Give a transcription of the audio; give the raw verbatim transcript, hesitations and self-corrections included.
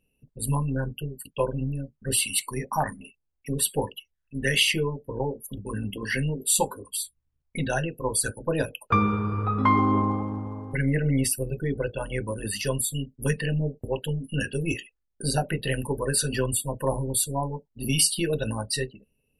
з моменту вторгнення російської армії і у спорті. Дещо про футбольну дружину Соколос. І далі про все по порядку. Прем'єр-міністр Великої Британії Борис Джонсон витримав вотум недовіри. За підтримку Бориса Джонсона проголосувало двісті одинадцять